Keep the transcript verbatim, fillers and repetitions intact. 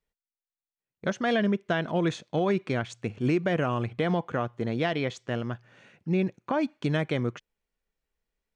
Jos meillä nimittäin olisi oikeasti liberaali demokraattinen järjestelmä, niin kaikki näkemykset